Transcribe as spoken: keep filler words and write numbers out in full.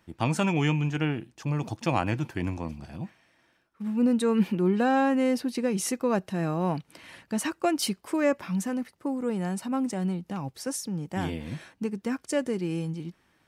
방사능 오염 문제를 정말로 걱정 안 해도 되는 건가요? 그 부분은 좀 논란의 소지가 있을 것 같아요. 그러니까 사건 직후에 방사능 피폭으로 인한 사망자는 일단 없었습니다. 예. 근데 그때 학자들이 이제